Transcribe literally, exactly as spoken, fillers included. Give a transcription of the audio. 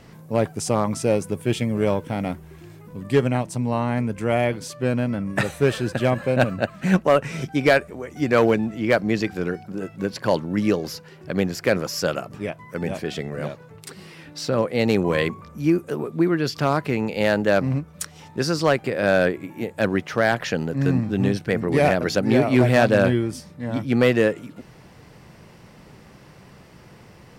like the song says, the fishing reel kind of giving out some line, the drag's spinning, and the fish is jumping. And well, you got, you know, when you got music that are that, that's called reels, I mean, it's kind of a setup. Yeah. I mean, yeah. fishing reel. Yeah. So anyway, you we were just talking, and uh, mm-hmm. this is like a, a retraction that the, mm-hmm. the newspaper would yeah. have or something. Yeah, you you like had a news. Yeah. you made a.